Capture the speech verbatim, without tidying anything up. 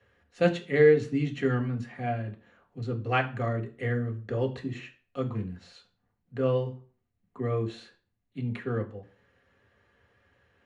Such air as these Germans had was a blackguard air of doltish ugliness, dull, gross, incurable.